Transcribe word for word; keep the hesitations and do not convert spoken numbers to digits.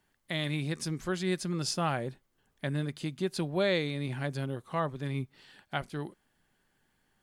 and he hits him. First, he hits him in the side, and then the kid gets away and he hides under a car. But then he, after